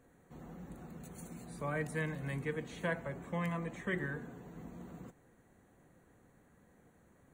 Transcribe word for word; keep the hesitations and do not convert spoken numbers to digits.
Slides in, and then give a check by pulling on the trigger